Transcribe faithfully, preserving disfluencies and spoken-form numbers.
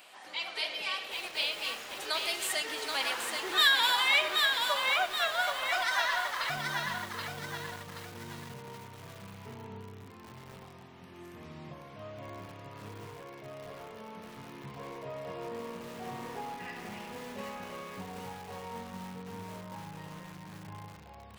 É baby, é baby. Não tem sangue de Maria do sangue. Ai,